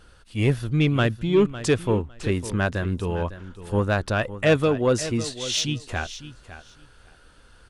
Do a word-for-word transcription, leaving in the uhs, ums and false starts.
Give me my beautiful, pleads Madame Dor, for that I ever was his she-cat.